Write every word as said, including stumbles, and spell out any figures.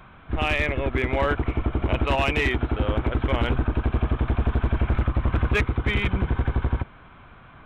high angle beam work. That's all I need, so that's fine. Six speed